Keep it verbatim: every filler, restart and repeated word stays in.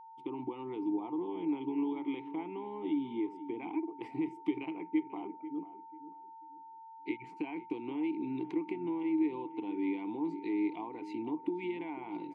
Buscar un buen resguardo en algún lugar lejano y esperar, esperar a que pase, ¿no? Exacto, no hay, no creo que no hay de otra, digamos. Eh, ahora, si no tuviera